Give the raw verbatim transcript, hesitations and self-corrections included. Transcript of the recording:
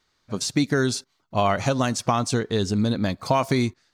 of speakers. Our headline sponsor is a Minuteman Coffee.